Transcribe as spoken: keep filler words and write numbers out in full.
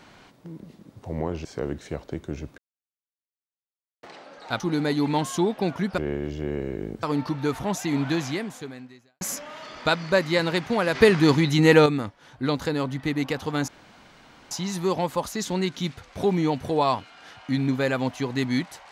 Pour moi, c'est avec fierté que j'ai pu. Tout le maillot Manceau conclu par, par une Coupe de France et une deuxième semaine des As. Pape Badian répond à l'appel de Rudy Nellum. L'entraîneur du P B quatre-vingt-six veut renforcer son équipe promue en Pro A. Une nouvelle aventure débute.